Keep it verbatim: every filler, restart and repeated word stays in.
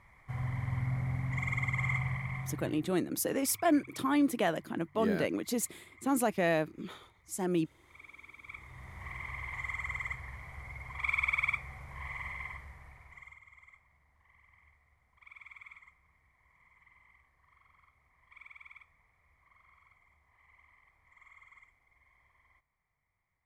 subsequently joined them. So they spent time together kind of bonding, yeah. which is sounds like a semi